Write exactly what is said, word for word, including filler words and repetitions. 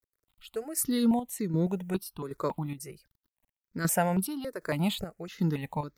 что мысли и эмоции могут быть только у людей. На самом деле это, конечно, очень далеко от